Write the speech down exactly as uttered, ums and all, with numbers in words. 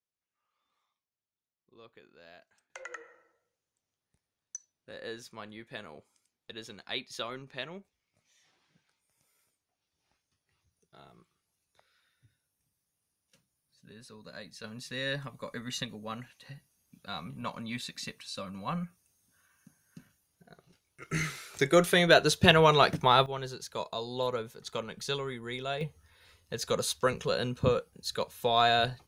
Look at that. That is my new panel. It is an eight zone panel. Um, so there's all the eight zones there. I've got every single one um, not in use except zone one. Um, the good thing about this panel, unlike my other one, is it's got a lot of, it's got an auxiliary relay, it's got a sprinkler input, it's got fire,